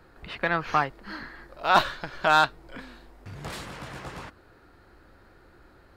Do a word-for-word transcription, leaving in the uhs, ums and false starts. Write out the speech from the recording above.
Ich gonna fight.